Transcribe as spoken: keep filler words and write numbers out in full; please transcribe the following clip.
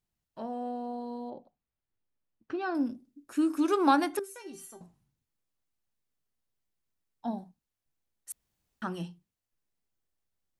어, 그냥 그 그룹만의 특색이 있어. 어, 강해.